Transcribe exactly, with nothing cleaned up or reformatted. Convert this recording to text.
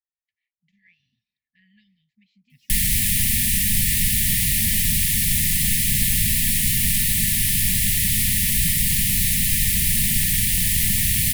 Three. A long-off mission. Did you...